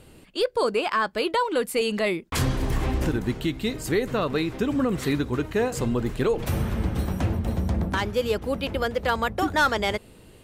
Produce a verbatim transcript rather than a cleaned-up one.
இப்போதே ஆப்பை டவுன்லோட் செய்யுங்கள். திரு விக்கிக்கு ஸ்வேதாவை திருமணம் செய்து கொடுக்க சம்மதிக்கிறோம். அஞ்சலியை கூட்டிட்டு வந்துட்டா மட்டும் நாம நினை